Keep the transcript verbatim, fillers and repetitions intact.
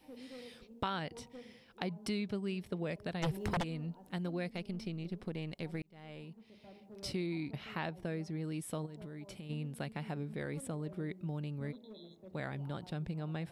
But I do believe the work that I have put in and the work I continue to put in every day to have those really solid routines, like I have a very solid morning routine where I'm not jumping on my